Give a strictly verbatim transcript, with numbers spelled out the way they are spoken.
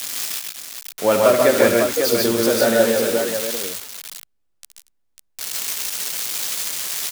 O al parque verde, si se usa el área verde.